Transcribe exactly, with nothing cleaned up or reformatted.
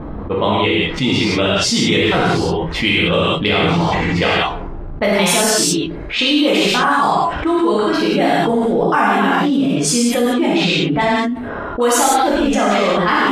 各方面进行了系列探索，取得良好成效。本台消息，十一月十八号，中国科学院公布二零二一年新增院士名单，我校特聘教授谭